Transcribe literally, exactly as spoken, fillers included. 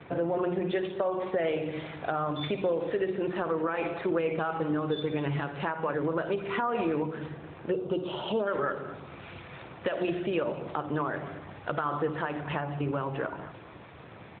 The woman who just spoke say um, people, citizens have a right to wake up and know that they're going to have tap water. Well, let me tell you the, the terror that we feel up north about this high-capacity well drill.